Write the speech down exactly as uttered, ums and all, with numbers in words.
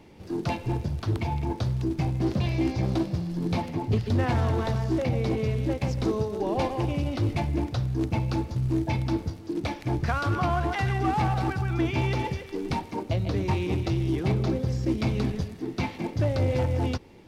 If now I say let's go walking, come on and walk with me, and baby you will see, baby.